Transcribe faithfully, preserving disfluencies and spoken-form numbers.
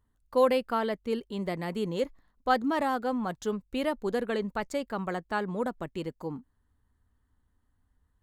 கோடைக்காலத்தில் இந்த நதி நீர் பத்மராகம் மற்றும் பிற புதர்களின் பச்சை கம்பளத்தால் மூடப்பட்டிருக்கும்.